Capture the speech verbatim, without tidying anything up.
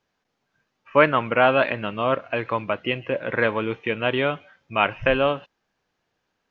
Fue nombrada en honor al combatiente revolucionario Marcelo Salas.